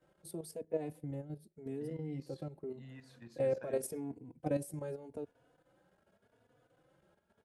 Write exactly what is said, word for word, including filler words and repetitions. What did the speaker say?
seu C P F mesmo, mesmo e tá Isso, tranquilo. isso, isso, É, isso aí. parece, parece mais vantajoso.